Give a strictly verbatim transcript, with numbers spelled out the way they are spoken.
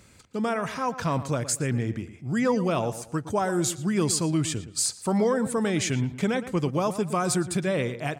No matter how complex they may be, real wealth requires real solutions. For more information, connect with a wealth advisor today at